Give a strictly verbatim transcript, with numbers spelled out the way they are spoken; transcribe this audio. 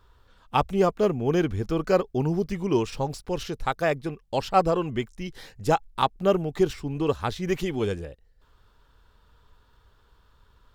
আপনি আপনার মনের ভেতরকার অনুভূতিগুলোর সংস্পর্শে থাকা একজন অসাধারণ ব্যক্তি, যা আপনার মুখের সুন্দর হাসি দেখেই বোঝা যায়।